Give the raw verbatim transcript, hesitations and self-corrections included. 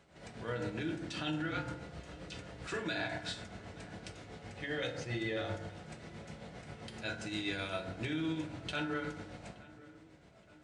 We're in the new Tundra Crewmax here at the uh, at the uh, new Tundra